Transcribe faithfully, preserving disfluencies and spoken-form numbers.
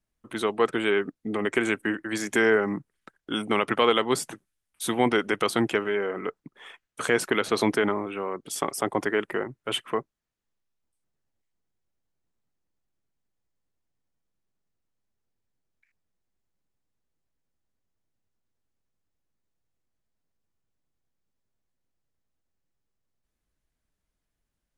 plusieurs boîtes que j'ai, dans lesquelles j'ai pu visiter, euh, dans la plupart des labos, c'était souvent des, des personnes qui avaient euh, le- presque la soixantaine, hein, genre cin- cinquante et quelques euh, à chaque fois.